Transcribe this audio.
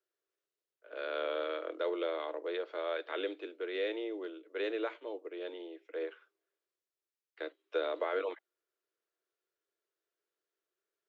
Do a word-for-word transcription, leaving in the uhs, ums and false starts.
آآ دولة عربية، فاتعلّمت البرياني وال برياني لحمة وبرياني فراخ. كانت باعملهم